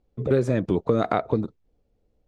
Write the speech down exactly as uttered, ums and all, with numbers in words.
Por exemplo, quando, a- quando